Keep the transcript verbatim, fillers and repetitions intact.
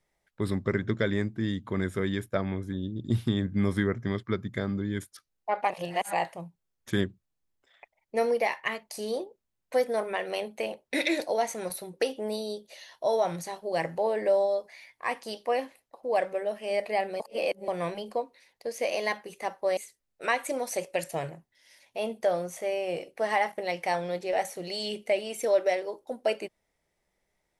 pues un perrito caliente y con eso ahí estamos y, y nos divertimos platicando y esto. Para pasar el rato. Sí, No, mira, aquí pues normalmente o hacemos un picnic o vamos a jugar bolo. Aquí pues jugar bolo es realmente económico. Entonces en la pista pues máximo seis personas. Entonces pues a la final cada uno lleva su lista y se vuelve algo competitivo.